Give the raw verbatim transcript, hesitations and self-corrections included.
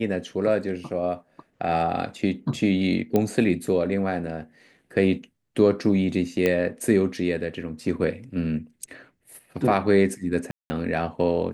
呢，除了就是说啊、呃、去去公司里做，另外呢可以多注意这些自由职业的这种机会，嗯，发挥自己的才能，然后